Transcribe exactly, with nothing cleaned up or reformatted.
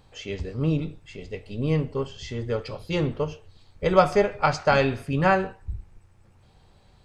si es de mil, si es de quinientos, si es de ochocientos, él va a hacer hasta el final